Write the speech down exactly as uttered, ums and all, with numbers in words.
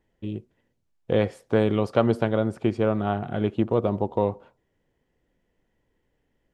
y este, los cambios tan grandes que hicieron a- al equipo tampoco